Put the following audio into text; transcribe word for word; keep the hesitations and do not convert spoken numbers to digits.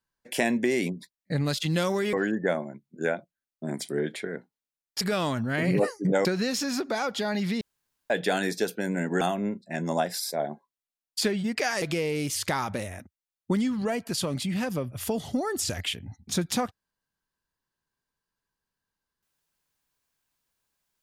Can be. Unless you know where, you- where you're going. Yeah, that's very true. It's going, right? You know. So this is about Johnny V. Uh, Johnny's just been around and the lifestyle. So you got a gay ska band. When you write the songs, you have a full horn section. So talk